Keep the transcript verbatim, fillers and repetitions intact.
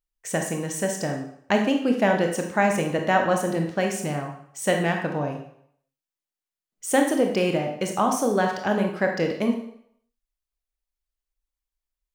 Accessing the system. I think we found it surprising that that wasn't in place now, said McAvoy. Sensitive data is also left unencrypted in